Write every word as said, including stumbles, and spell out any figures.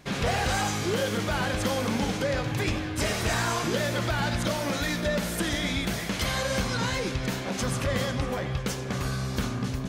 Stand up, everybody's gonna move their feet. Get down, everybody's gonna leave their seat. Getting late, I just can't wait.